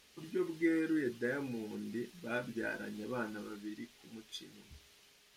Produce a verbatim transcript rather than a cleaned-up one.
Mu buryo bweruye Diamond babyaranye abana babiri kumuca inyuma.